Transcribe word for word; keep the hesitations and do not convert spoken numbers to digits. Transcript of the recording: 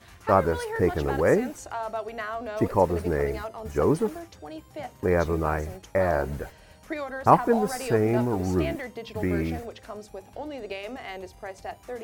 got us really taken away. Since, uh, but we now know she called his name Joseph. May Adonai add. Pre-orders How have can the same root be? Version, which comes with only the game and is priced at thirty